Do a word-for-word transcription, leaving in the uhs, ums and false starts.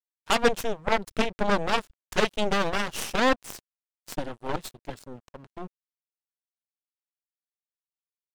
Haven't you robbed people enough, taking their last shirts? Said a voice addressing Timothy.